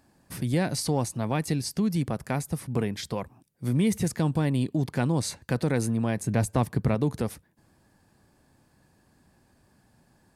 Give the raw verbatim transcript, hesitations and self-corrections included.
Я сооснователь студии подкастов Brainstorm. Вместе с компанией Утконос, которая занимается доставкой продуктов,